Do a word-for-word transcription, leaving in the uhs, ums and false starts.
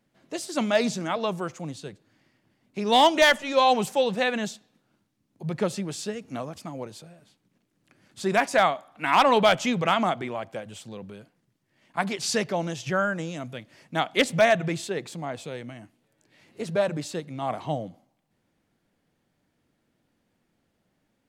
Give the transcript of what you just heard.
This is amazing. I love verse twenty-six. He longed after you all and was full of heaviness because he was sick. No, that's not what it says. See, that's how, now I don't know about you, but I might be like that just a little bit. I get sick on this journey, and I'm thinking, now, it's bad to be sick. Somebody say amen. It's bad to be sick and not at home.